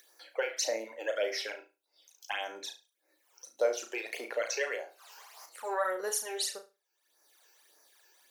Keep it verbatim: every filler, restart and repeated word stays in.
great team, innovation, and those would be the key criteria. For our listeners who